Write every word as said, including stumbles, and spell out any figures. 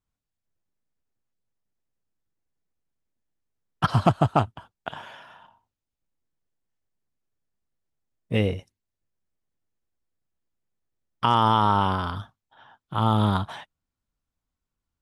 あははは。ええ。ああ、ああ。